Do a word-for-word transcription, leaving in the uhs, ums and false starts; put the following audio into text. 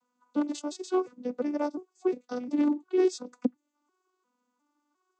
Tu asesor de pregrado fue Andrew Gleason.